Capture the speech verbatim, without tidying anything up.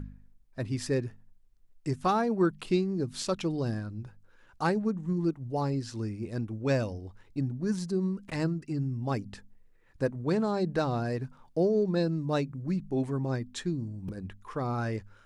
And he said, "If I were king of such a land, I would rule it wisely and well, in wisdom and in might, that when I died all men might weep over my tomb and cry,